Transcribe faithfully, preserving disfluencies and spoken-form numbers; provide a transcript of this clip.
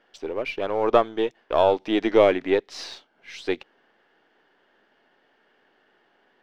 var. Yani oradan bir altı yedi galibiyet. Şu sekiz